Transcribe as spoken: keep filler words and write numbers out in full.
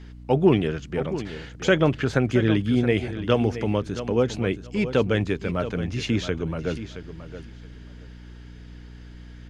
Ogólnie rzecz biorąc, Ogólnie rzecz biorąc przegląd piosenki przegląd religijnej, piosenki domów pomocy domów społecznej, pomocy społecznej i to będzie tematem, i to będzie dzisiejszego magazynu.